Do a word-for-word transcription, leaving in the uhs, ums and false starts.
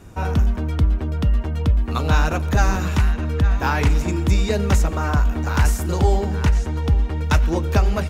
Mangarap ka, dahil hindi yan masama. Taas noo, at huwag kang